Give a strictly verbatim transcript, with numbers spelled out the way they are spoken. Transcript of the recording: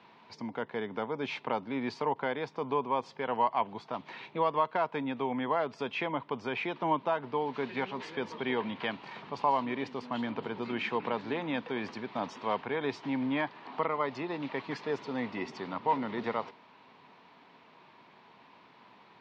СТМК Эрик Давыдович продлили срок ареста до двадцать первого августа. Его адвокаты недоумевают, зачем их подзащитному так долго держат спецприемники. По словам юриста, с момента предыдущего продления, то есть девятнадцатого апреля, с ним не проводили никаких следственных действий. Напомню, лидер от